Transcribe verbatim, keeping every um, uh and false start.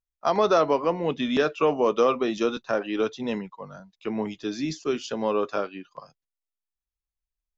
اما در واقع مدیریت را وادار به ایجاد تغییراتی نمی‌کنند که محیط زیست و اجتماع را تغییر خواهد.